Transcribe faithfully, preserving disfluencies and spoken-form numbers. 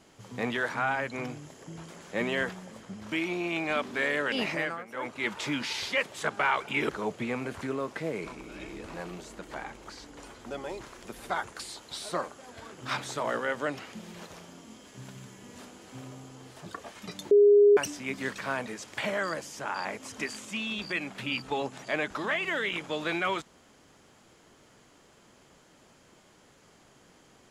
and you're hiding, and you're being up there in heaven don't give two shits about you. Opium to feel okay, and them's the facts. Them ain't the facts, sir. I'm sorry, Reverend. I see it, your kind is parasites, deceiving people, and a greater evil than those